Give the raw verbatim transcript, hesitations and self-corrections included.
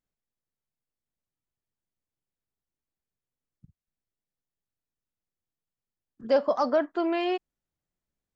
देखो, अगर तुम्हें